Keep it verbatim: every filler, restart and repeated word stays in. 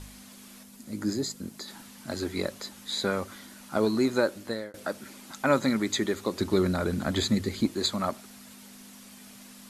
existent as of yet. So I will leave that there. I, I don't think it'll be too difficult to glue a nut in. I just need to heat this one up